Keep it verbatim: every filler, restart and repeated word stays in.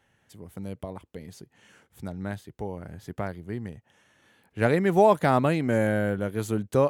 tu vas finir par la repincer. Finalement, c'est pas, euh, c'est pas arrivé, mais j'aurais aimé voir quand même euh, le résultat